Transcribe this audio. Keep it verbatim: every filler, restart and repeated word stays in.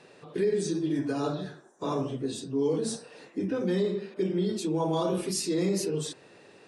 previsibilidade para os investidores e também permite uma maior eficiência no